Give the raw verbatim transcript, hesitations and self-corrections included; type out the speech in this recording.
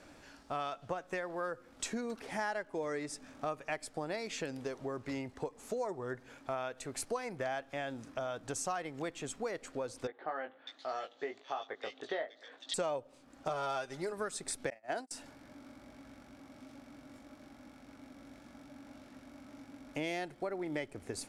Uh, but there were two categories of explanation that were being put forward uh, to explain that, and uh, deciding which is which was the current uh, big topic of the day. So uh, the universe expands, and what do we make of this